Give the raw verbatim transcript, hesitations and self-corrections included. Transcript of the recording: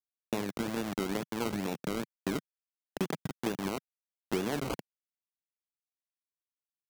dans le domaine de l'agroalimentaire et plus particulièrement de l'emballage.